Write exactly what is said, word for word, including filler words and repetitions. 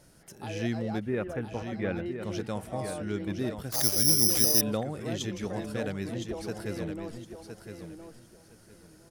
J'ai eu mon bébé après le Portugal. Quand j'étais en France, le bébé est presque venu, donc j'étais lent et j'ai dû rentrer à la maison pour cette raison.